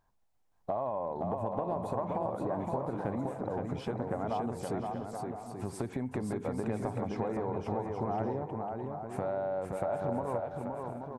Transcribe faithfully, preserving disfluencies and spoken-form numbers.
اه بفضلها بصراحة، يعني في وقت الخريف او في الشتاء كمان عن الصيف. في الصيف يمكن بيبقى الدنيا زحمة شوية والرطوبة بتكون عالية. ف- فآخر مرة